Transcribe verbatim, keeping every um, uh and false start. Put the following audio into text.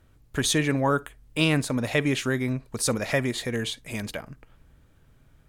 precision work, and some of the heaviest rigging with some of the heaviest hitters, hands down.